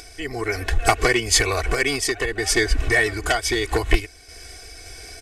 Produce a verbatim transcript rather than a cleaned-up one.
Primul rând, a părinților. Părinții trebuie să dea educație copiii.